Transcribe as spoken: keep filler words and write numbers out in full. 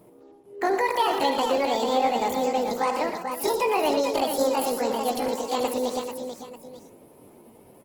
Concordia al treinta y uno de enero de dos mil veinticuatro, ciento nueve mil trescientos cincuenta y ocho mexicanos y mexicanas y mexicanas.